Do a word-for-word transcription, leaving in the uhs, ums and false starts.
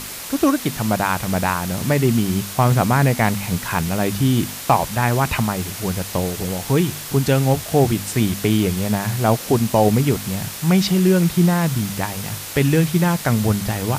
ก็ธุรกิจธรรมดาธรรมดาเนอะไม่ได้มีความสามารถในการแข่งขันอะไรที่ตอบได้ว่าทำไมถึงควรจะโตผมบอกเฮ้ยคุณเจองบโควิดสี่ปีอย่างเงี้ยนะแล้วคุณโตไม่หยุดเนี้ยไม่ใช่เรื่องที่น่าดีใจนะเป็นเรื่องที่น่ากังวลใจว่า